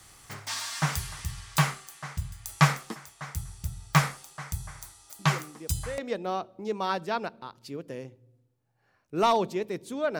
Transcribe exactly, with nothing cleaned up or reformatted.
điểm điệp tê miền nó nhưng mà dám là à chiếu tê lâu chiếu tê chúa nè